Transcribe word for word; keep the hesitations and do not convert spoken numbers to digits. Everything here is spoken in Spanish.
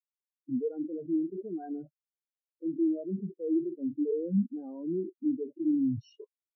Durante las siguientes semanas, continuaron sus feudos con Flair, Naomi y Becky Lynch.